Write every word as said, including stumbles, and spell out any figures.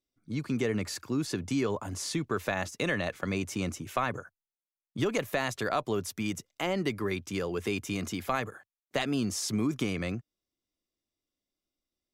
You can get an exclusive deal on super fast internet from A T and T Fiber. You'll get faster upload speeds and a great deal with A T and T Fiber. That means smooth gaming,